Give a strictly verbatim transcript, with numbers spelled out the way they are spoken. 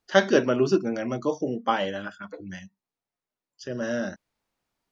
ถ้าเกิดมันรู้สึกอย่างนั้นมันก็คงไปแล้วนะครับคุณแม็กใช่ไหม